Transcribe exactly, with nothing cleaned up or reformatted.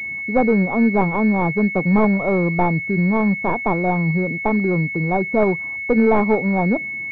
Gia đình anh Giàng A Nhà dân tộc Mông ở bản Phìn Ngang, xã Tà Lèng, huyện Tam Đường, tỉnh Lai Châu, từng là hộ nghèo nhất